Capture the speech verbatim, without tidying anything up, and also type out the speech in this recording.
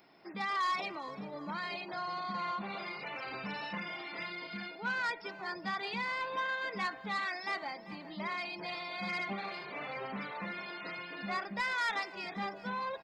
daa'imo mayno waajibkan daryeelo naftaan laba diblayne dardarankii rasuul